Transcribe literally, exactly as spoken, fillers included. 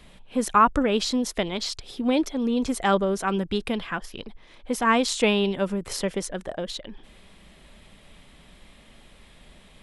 His operations finished, he went and leaned his elbows on the beacon housing, his eyes straying over the surface of the ocean.